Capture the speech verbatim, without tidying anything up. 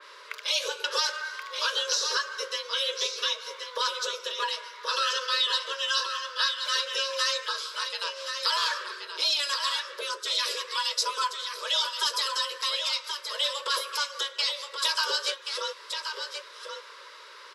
এই হতভাগ মানুষ শান্তি দেয় নির্বিঘ্নে পথ চলতে পারে। আমার মায়েরা বোনেরা রাত দিন লাইট থাকে না, কারণ এই এলাকার এমপি হচ্ছে জাহিদ মালিক সম্রাট। উনি অত্যাচারকারীকে উনি বাস্তানদেরকে চাঁদাবাজির চাঁদাবাজির